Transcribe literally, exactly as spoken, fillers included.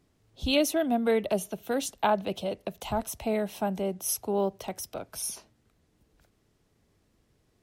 He is remembered as the first advocate of taxpayer-funded school textbooks.